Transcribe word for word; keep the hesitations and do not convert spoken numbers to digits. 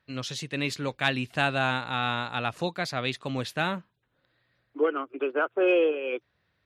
No sé si tenéis localizada a, a la foca, ¿sabéis cómo está? Bueno, desde hace